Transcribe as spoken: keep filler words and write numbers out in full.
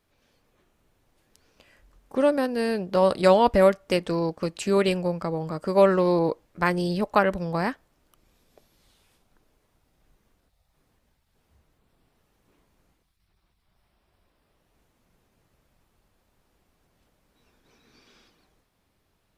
그러면은 너 영어 배울 때도 그 듀오링고인가 뭔가 그걸로 많이 효과를 본 거야?